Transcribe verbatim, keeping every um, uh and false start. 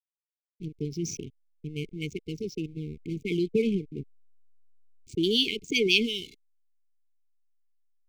Entonces sí, en, e- en ese caso sí, no. En salud, por ejemplo, sí accedes